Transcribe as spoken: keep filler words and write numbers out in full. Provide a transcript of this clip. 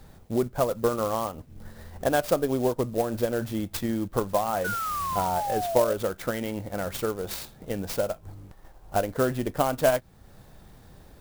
wood pellet burner on. And that's something we work with Borns Energy to provide uh, as far as our training and our service in the setup. I'd encourage you to contact